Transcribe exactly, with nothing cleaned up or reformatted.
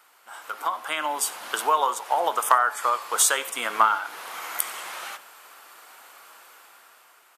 The pump panels, as well as all of the fire truck, with safety in mind.